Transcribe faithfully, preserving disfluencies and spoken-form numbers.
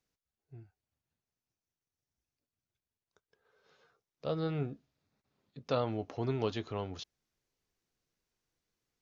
음. 나는 일단 뭐 보는 거지. 그럼 뭐